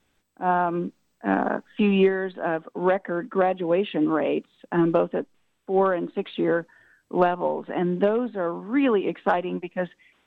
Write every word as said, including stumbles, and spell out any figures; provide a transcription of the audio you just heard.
um, uh, few years of record graduation rates, um, both at four and six year levels. And those are really exciting because